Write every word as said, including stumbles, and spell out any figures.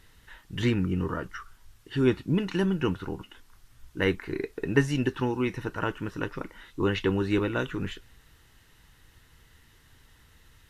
ድሪም ይኖራችሁ ህይወት ምን ለምን ነው የምትኖሩት ላይክ እንደዚህ እንድትኖሩ የተፈጠራችሁ መስላችኋል የሆነሽ ደሞዝ እየበላችሁ ነሽ